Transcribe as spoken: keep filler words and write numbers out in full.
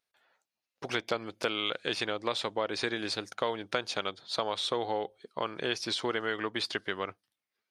Bookleti andmetel esinevad Lasso baaris eriliselt kaunid tantsijannad, samas Soho on Eestis suurim ööklubi Stripibar.